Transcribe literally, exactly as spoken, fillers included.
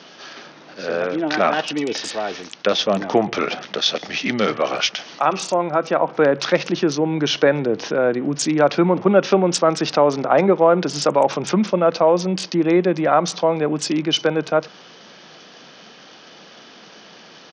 Äh, klar, das war ein Kumpel, das hat mich immer überrascht. Armstrong hat ja auch beträchtliche Summen gespendet. Die U C I hat hundertfünfundzwanzigtausend eingeräumt, es ist aber auch von fünfhunderttausend die Rede, die Armstrong der U C I gespendet hat.